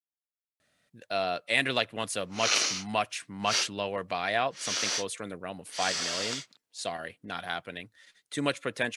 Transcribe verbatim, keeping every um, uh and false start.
Uh, Anderlecht wants a much, much, much lower buyout, something closer in the realm of five million. Sorry, not happening. Too much potential.